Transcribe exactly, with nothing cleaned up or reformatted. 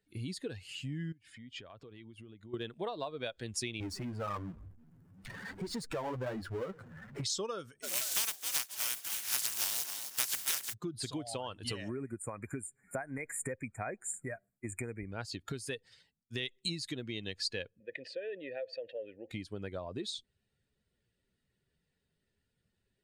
he's got a huge future. I thought he was really good. And what I love about Pezzini is he's um he's just going about his work. He's sort of good. It's a good sign. It's yeah. a really good sign because that next step he takes yeah. is going to be massive because there there is going to be a next step. The concern you have sometimes with rookies when they go like this.